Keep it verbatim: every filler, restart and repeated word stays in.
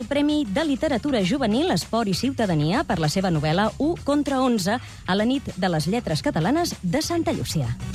El Premi de Literatura Juvenil, Esport i Ciutadania per la seva novel·la u contra onze a la nit de les lletres catalanes de Santa Llúcia.